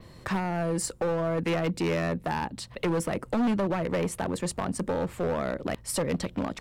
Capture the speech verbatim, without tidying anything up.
cause, or the idea that it was like only the white race that was responsible for like certain technological